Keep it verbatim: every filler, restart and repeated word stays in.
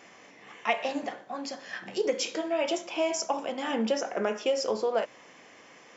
I end up on I eat the chicken right just tears off and then I'm just my tears also like